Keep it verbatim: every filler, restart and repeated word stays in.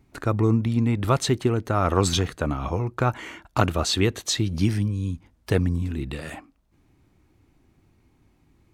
Tka blondýny, dvacetiletá rozřechtaná holka a dva svědci, divní, temní lidé.